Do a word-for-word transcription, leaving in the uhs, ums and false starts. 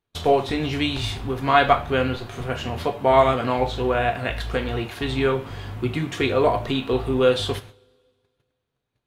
Sports injuries. With my background as a professional footballer and also uh, an ex-Premier League physio, we do treat a lot of people who are suffering